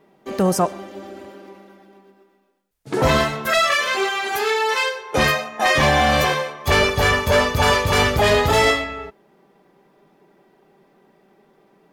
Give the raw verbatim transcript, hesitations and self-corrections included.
どうぞ。